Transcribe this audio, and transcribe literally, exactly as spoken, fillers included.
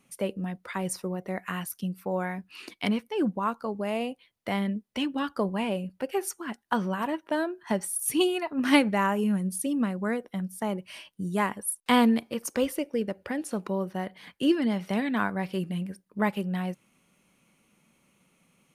state my price for what they're asking for. And if they walk away, then they walk away. But guess what? A lot of them have seen my value and seen my worth and said yes. And it's basically the principle that even if they're not recognize, recognized